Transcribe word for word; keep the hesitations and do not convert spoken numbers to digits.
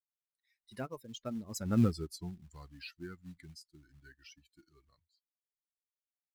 Die darauf entstandene Auseinandersetzung war die schwerwiegendste in der Geschichte Irlands.